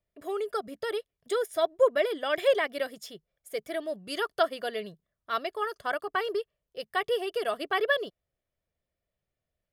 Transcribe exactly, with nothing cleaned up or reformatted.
ଭଉଣୀଙ୍କ ଭିତରେ ଯୋଉ ସବୁବେଳେ ଲଢ଼େଇ ଲାଗିରହିଛି, ସେଥିରେ ମୁଁ ବିରକ୍ତ ହେଇଗଲିଣି । ଆମେ କ'ଣ ଥରକ ପାଇଁ ବି ଏକାଠି ହେଇକି ରହିପାରିବାନି?